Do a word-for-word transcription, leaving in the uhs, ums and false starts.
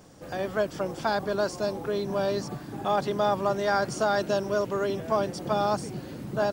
Over it from Fabulous, then Greenways, Artie Marvel on the outside, then Wilburine Points pass.